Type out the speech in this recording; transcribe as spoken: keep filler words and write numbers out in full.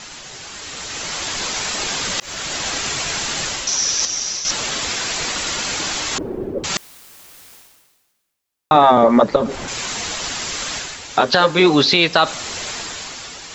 हाँ मतलब अच्छा, अभी उसी हिसाब